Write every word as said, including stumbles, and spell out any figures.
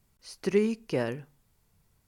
stryker